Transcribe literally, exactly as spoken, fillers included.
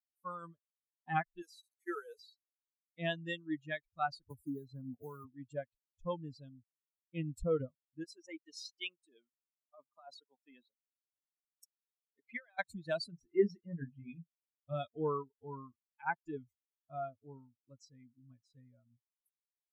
firm actus purist and then reject classical theism or reject Thomism in toto. This is a distinctive of classical theism. A pure act whose essence is energy, uh, or or active, uh, or let's say we might say um,